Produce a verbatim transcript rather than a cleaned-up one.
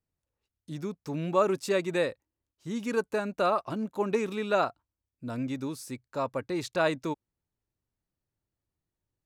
ಇದು ತುಂಬಾ ರುಚ್ಯಾಗಿದೆ! ಹೀಗಿರತ್ತೆ ಅಂತ ಅನ್ಕೊಂಡೇ ಇರ್ಲಿಲ್ಲ. ನಂಗಿದು ಸಿಕ್ಕಾಪಟ್ಟೆ ಇಷ್ಟ ಆಯ್ತು.